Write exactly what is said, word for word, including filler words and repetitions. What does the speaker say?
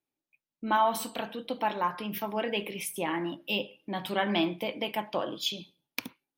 ma ho soprattutto parlato in favore dei cristiani e, naturalmente, dei cattolici.